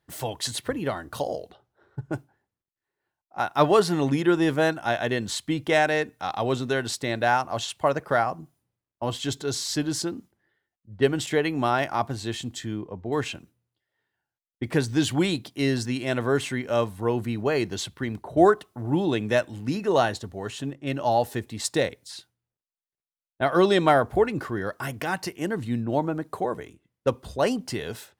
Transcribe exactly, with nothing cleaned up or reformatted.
folks, it's pretty darn cold. I wasn't a leader of the event. I, I didn't speak at it. I wasn't there to stand out. I was just part of the crowd. I was just a citizen demonstrating my opposition to abortion. Because this week is the anniversary of Roe v. Wade, the Supreme Court ruling that legalized abortion in all fifty states. Now, early in my reporting career, I got to interview Norma McCorvey, the plaintiff